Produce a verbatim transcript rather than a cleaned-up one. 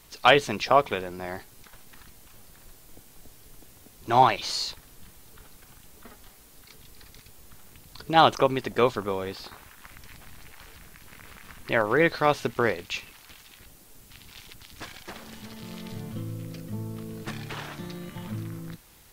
It's ice and chocolate in there. Nice. Now let's go meet the Gopher Boys. They are right across the bridge.